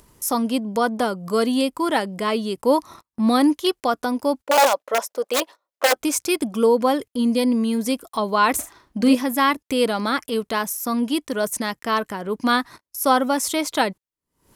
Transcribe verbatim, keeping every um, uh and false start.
सङ्गीतबद्ध गरिएको र गाइएको मन की पतङ्गको पुनः प्रस्तुति प्रतिष्ठित ग्लोबल इन्डियन म्युजिक अवार्ड्स दुई हजार तेह्रमा एउटा सङ्गीत रचनाकारका रूपमा सर्वश्रेष्ठ